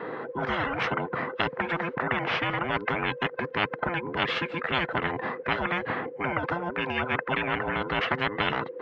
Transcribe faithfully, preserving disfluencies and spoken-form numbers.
উদাহরণস্বরূপ আপনি যদি পটেনশিয়ালের মাধ্যমে একটি তাৎক্ষণিক বার্ষিকী ক্রয় করেন তাহলে ন্যূনতম বিনিয়োগের পরিমাণ হল দশ হাজার ডলার।